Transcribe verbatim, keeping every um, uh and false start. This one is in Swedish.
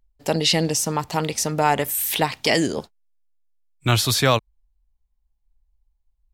Utan det kändes som att han liksom började flacka ur. När social